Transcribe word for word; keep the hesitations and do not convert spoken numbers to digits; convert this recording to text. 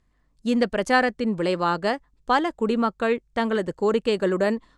இந்த பிரச்சாரத்தின் விளைவாக, பல குடிமக்கள் தங்களது கோரிக்கைகளுடன்